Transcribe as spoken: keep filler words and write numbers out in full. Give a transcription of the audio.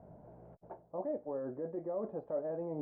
Okay, we're good to go to start adding